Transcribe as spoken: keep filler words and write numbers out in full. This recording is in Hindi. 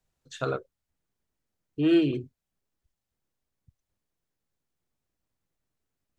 अच्छा लगा। हम्म।